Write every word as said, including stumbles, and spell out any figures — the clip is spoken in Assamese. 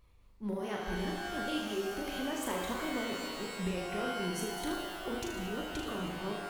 মই আপোনাক এই গে'মটো খেলা চাই থকা নাই। বেকগ্ৰাউণ্ড মিউজিকটো অতি বিৰক্তিকৰ নহয়।